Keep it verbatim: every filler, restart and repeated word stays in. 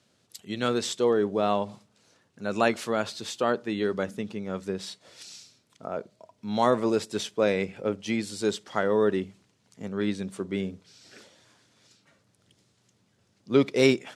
You know this story well, and I'd like for us to start the year by thinking of this uh, marvelous display of Jesus' priority and reason for being. Luke eight,